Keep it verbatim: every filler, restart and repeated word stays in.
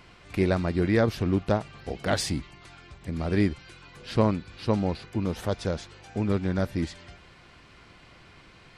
que la mayoría absoluta, o casi, en Madrid son, somos unos fachas, unos neonazis.